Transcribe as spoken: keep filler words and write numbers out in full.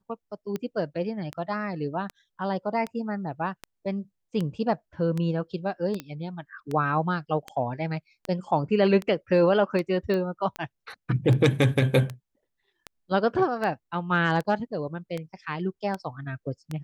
ประตูที่เปิดไปที่ไหนก็ได้หรือว่าอะไรก็ได้ที่มันแบบว่าเป็นสิ่งที่แบบเธอมีแล้วคิดว่าเอ้ยอันเนี้ยมันว้าวมากเราขอได้ไหมเป็นของที่ระลึกจากเธอว่าเราเคยเจอเธอมาก่อน เราก็ต้องแบบเอามาแล้วก็ถ้าเกิดว่ามันเป็นคล้ายๆลูกแก้วสองอนาคตใช่ไหม